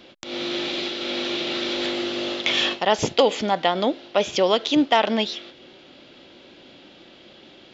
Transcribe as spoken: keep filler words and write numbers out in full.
Ростов-на-Дону, поселок Янтарный.